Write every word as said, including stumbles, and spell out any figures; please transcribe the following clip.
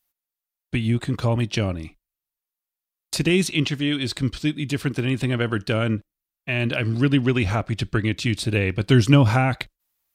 but you can call me Johnny. Today's interview is completely different than anything I've ever done, and I'm really, really happy to bring it to you today. But there's no hack,